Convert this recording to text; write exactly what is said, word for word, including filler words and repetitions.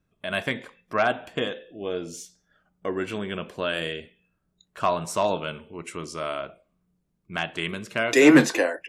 And I think Brad Pitt was originally going to play Colin Sullivan, which was uh, Matt Damon's character. Damon's character.